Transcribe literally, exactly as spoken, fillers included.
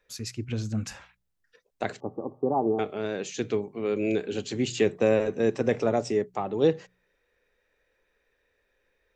rosyjski prezydent. Tak, w czasie otwierania szczytu rzeczywiście te, te deklaracje padły.